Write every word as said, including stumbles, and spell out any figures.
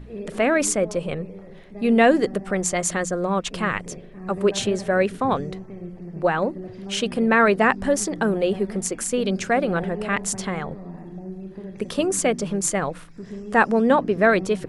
The fairy said to him, "You know that the princess has a large cat, of which she is very fond. Well, she can marry that person only who can succeed in treading on her cat's tail." The king said to himself, "That will not be very difficult.